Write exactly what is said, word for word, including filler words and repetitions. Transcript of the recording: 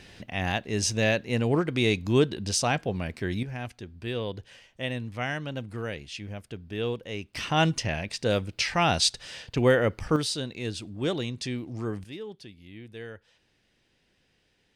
at is that in order to be a good disciple maker, you have to build an environment of grace. You have to build a context of trust to where a person is willing to reveal to you their